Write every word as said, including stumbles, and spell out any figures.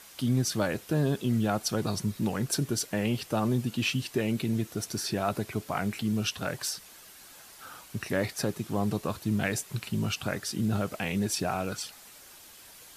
ging es weiter im Jahr zweitausendneunzehn, das eigentlich dann in die Geschichte eingehen wird, dass das Jahr der globalen Klimastreiks. Und gleichzeitig waren dort auch die meisten Klimastreiks innerhalb eines Jahres.